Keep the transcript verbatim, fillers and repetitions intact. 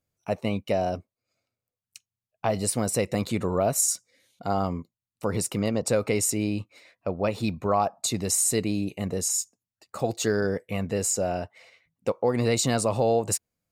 I think uh, I just want to say thank you to Russ um, for his commitment to O K C, uh, what he brought to this city and this culture and this uh, the organization as a whole. This